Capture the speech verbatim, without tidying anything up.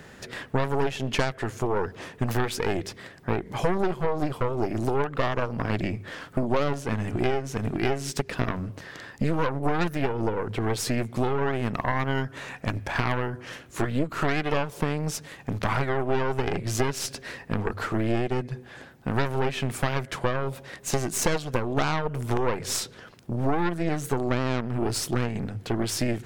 Revelation chapter four and verse eight, right? Holy, holy, holy, Lord God Almighty, who was and who is and who is to come. You are worthy, O Lord, to receive glory and honor and power, for you created all things, and by your will they exist and were created. In Revelation five twelve, it says, it says with a loud voice, worthy is the Lamb who was slain to receive